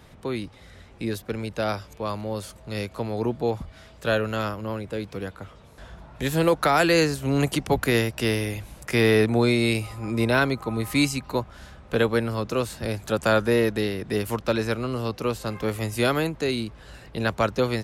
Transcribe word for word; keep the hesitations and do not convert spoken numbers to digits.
y, y Dios permita podamos eh, como grupo traer una, una bonita victoria acá. Ellos son locales, un equipo que, que, que es muy dinámico, muy físico, pero pues nosotros eh, tratar de, de, de fortalecernos nosotros tanto defensivamente y en la parte ofensiva.